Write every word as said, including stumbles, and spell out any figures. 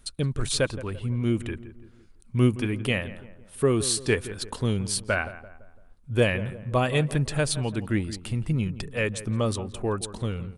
Imperceptibly he moved it, moved it again, froze stiff as Clune spat. Then, by infinitesimal degrees, continued to edge the muzzle towards Clune.